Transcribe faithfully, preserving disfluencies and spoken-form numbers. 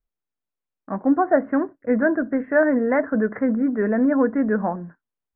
En compensation, il donne au pêcheur une lettre de crédit de l'amirauté de Horn.